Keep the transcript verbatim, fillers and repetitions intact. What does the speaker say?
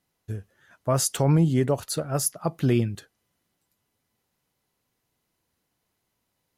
was Tommy jedoch zuerst ablehnt.